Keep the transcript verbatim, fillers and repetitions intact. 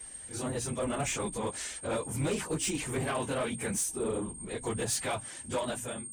Takzvaně jsem tam nenašel to. V mých očích vyhrál teda Weeknd jako deska Dawn ef em.